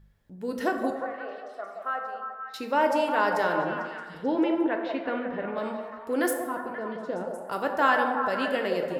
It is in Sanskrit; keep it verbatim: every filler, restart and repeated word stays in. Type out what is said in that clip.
बुधभूपणे सम्भाजी शिवाजीराजानं भूमिं रक्षितं धर्मं पुनःस्थापितं च अवतारं परिगणयति।